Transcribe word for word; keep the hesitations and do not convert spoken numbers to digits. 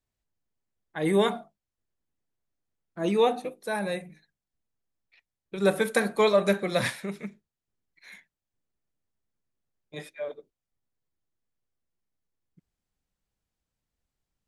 ايوه. ايوه، شفت سهله اهي. شفت لففتك الكره الارضيه كلها. ماشي يلا.